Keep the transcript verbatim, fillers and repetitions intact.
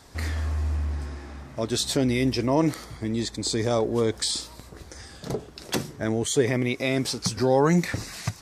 I'll just turn the engine on and you can see how it works, and we'll see how many amps it's drawing.